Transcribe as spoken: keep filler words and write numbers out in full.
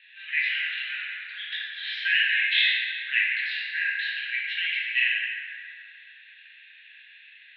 Savage, wrecked, and absolutely taken down.